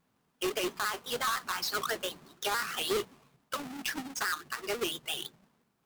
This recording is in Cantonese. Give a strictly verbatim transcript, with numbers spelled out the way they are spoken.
你哋快啲啦，大嫂佢哋而家喺東涌站等緊你哋。